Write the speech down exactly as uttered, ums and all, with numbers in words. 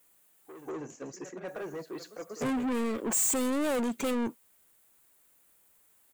coisas. Eu não sei se ele representa isso para você. Uhum. Sim, ele tem